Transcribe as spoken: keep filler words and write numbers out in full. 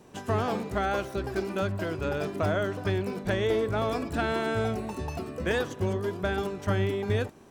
From Christ the conductor, the fare's been paid on time. This glory-bound train, it's